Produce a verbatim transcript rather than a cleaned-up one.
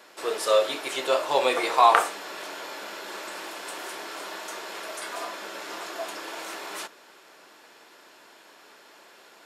So if you do at home, maybe half.